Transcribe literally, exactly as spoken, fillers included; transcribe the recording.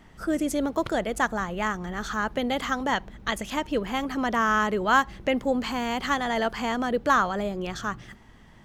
คือจริงๆมันก็เกิดได้จากหลายอย่างอะนะคะเป็นได้ทั้งแบบอาจจะแค่ผิวแห้งธรรมดาหรือว่าเป็นภูมิแพ้ทานอะไรแล้วแพ้มาหรือเปล่าอะไรอย่างเงี้ยค่ะ